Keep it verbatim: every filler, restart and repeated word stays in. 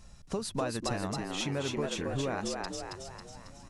Close by the town, she met a butcher who asked,